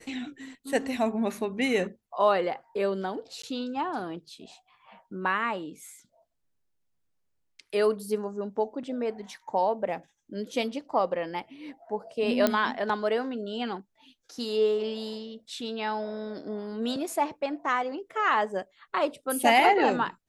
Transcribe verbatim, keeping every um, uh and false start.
Você tem alguma fobia? Olha, eu não tinha antes, mas eu desenvolvi um pouco de medo de cobra. Não tinha de cobra, né? Porque hum. eu, na, eu namorei um menino que ele tinha um, um mini serpentário em casa. Aí, tipo, não tinha Sério? problema.